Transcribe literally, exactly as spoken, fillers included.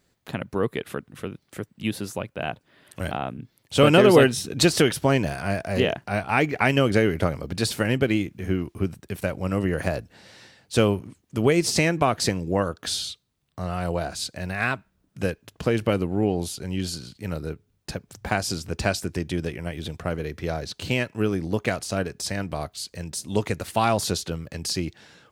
kind of broke it for for, for uses like that. Right. Um, so in other words, like, just to explain that, I I, yeah. I I I know exactly what you're talking about, but just for anybody who who if that went over your head, so the way sandboxing works on iOS, an app that plays by the rules and uses you know the T- passes the test that they do that you're not using private A P Is can't really look outside its sandbox and look at the file system and see